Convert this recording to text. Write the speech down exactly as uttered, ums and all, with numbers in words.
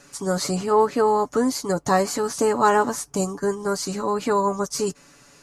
値の指標表は分子の対称性を表す点群の指標表を用い、